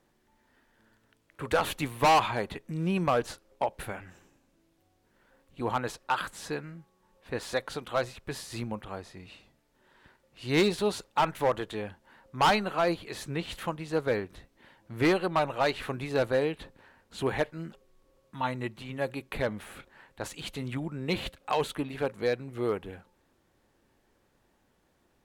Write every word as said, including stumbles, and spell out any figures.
Du darfst die Wahrheit niemals opfern. Johannes achtzehn, Vers sechsunddreißig bis siebenunddreißig. Jesus antwortete: Mein Reich ist nicht von dieser Welt. Wäre mein Reich von dieser Welt, so hätten meine Diener gekämpft, dass ich den Juden nicht ausgeliefert werden würde.